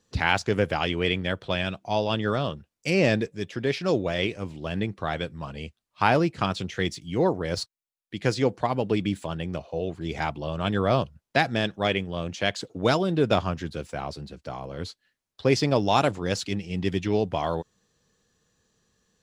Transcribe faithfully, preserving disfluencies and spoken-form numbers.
task of evaluating their plan all on your own. And the traditional way of lending private money highly concentrates your risk because you'll probably be funding the whole rehab loan on your own. That meant writing loan checks well into the hundreds of thousands of dollars, placing a lot of risk in individual borrowers